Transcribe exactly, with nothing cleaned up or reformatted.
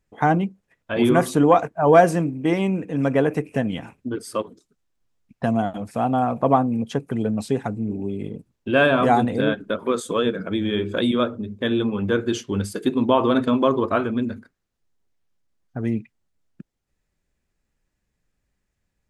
روحاني، وفي ايوه نفس الوقت اوازن بين المجالات التانية. بالظبط. تمام. فانا طبعا متشكر للنصيحة دي. لا يا عبدو، انت ويعني ال... انت اخويا الصغير يا حبيبي، في اي وقت نتكلم وندردش ونستفيد من بعض، وانا كمان برضه بتعلم منك. حبيبي.